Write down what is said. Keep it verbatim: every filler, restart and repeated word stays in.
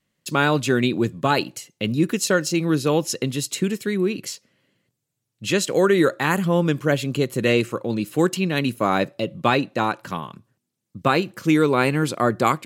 Smile journey with Byte, and you could start seeing results in just two to three weeks. Just order your at-home impression kit today for only fourteen ninety-five at byte dot com. Byte clear liners are doctor